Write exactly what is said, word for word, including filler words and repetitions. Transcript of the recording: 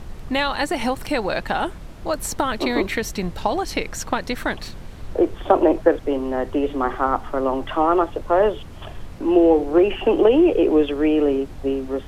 Now, as a healthcare worker, what sparked mm-hmm. your interest in politics? Quite different. It's something that's been uh, dear to my heart for a long time, I suppose. More recently, it was really the